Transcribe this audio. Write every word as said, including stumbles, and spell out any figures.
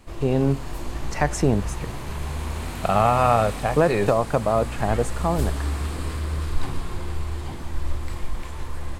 in taxi industry. Ah, taxis. Let's talk about Travis Kalanick.